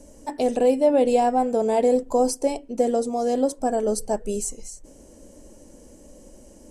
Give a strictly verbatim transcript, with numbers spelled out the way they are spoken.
El rey debería abandonar el coste de los modelos para los tapices.